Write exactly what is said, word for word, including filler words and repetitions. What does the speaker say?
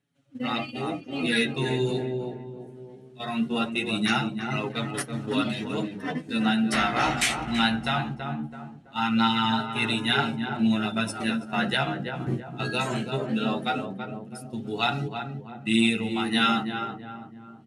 pelaku, yaitu orang tua tirinya melakukan persetubuhan itu dengan cara mengancam anak tirinya menggunakan senjata tajam agar untuk dilakukan persetubuhan di rumahnya